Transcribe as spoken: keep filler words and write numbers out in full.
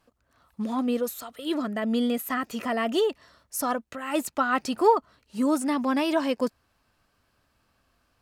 म मेरो सबैभन्दा मिल्ने साथीका लागि सरप्राइज पार्टीको योजना बनाइरहेको छु।